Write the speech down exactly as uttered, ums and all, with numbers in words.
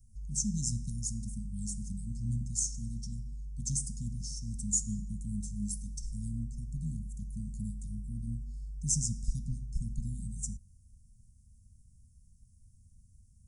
I'm sure there's a thousand different ways we can implement this strategy, but just to keep it short and sweet, we're going to use the time property of the ConkConnect algorithm. This is a public property and it's a